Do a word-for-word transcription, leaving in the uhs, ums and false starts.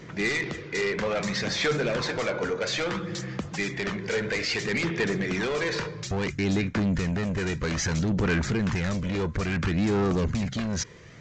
de eh, modernización de la O C E con la colocación de treinta y siete mil telemedidores. Fue electo intendente de Paysandú por el Frente Amplio por el periodo dos mil quince.